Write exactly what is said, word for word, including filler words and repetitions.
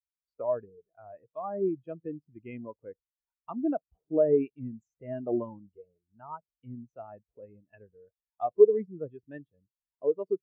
started, uh, if I jump into the game real quick, I'm going to play in standalone game, not inside play in editor, uh, for the reasons I just mentioned. I was also